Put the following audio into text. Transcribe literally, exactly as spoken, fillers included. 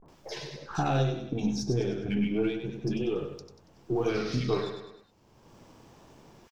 I instead emigrated to Europe, where people